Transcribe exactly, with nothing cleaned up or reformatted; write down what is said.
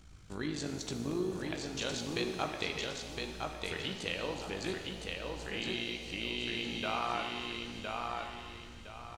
Reasons to move has just been updated. Just been updated. For details, visit details. Freaking dot.